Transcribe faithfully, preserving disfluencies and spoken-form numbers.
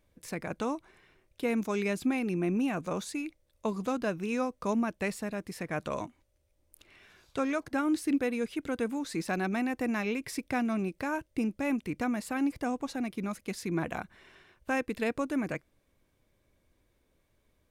τοις εκατό και εμβολιασμένοι με μία δόση ογδόντα δύο κόμμα τέσσερα τοις εκατό. Το lockdown στην περιοχή πρωτευούσης αναμένεται να λήξει κανονικά την Πέμπτη τα μεσάνυχτα όπως ανακοινώθηκε σήμερα. Θα επιτρέπονται μεταξύ